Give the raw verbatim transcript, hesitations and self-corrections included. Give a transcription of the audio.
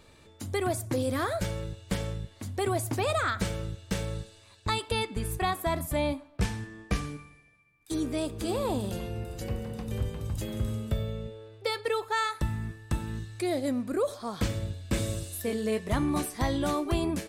Pero espera, pero espera, hay que disfrazarse. ¿Y de qué? De bruja. ¿Qué bruja? Celebramos Halloween